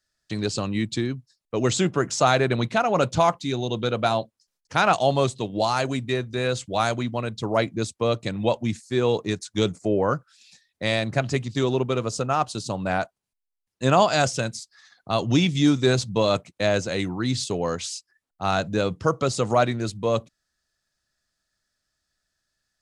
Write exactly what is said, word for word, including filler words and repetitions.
this on YouTube, but we're super excited. And we kind of want to talk to you a little bit about kind of almost the why we did this, why we wanted to write this book, and what we feel it's good for, and kind of take you through a little bit of a synopsis on that. In all essence, uh, we view this book as a resource. Uh, the purpose of writing this book